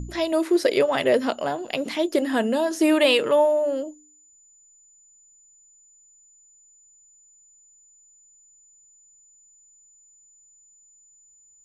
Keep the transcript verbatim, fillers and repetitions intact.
Thấy núi Phú Sĩ ở ngoài đời thật lắm, anh thấy trên hình nó siêu đẹp luôn.